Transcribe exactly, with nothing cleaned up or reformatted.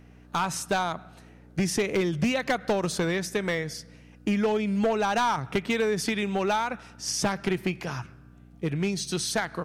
hasta, dice, el día catorce de este mes, y lo inmolará. ¿Qué quiere decir inmolar? Sacrificar. It means to sacrifice.